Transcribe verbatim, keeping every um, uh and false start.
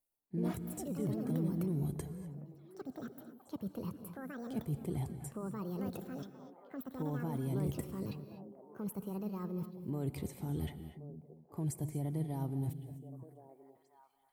Natt utan nåd. Kapitel ett. Kapitel ett. På varje litet faller. På varje litet faller. Konstaterade Ravne. Mörkret faller. Konstaterade Ravne.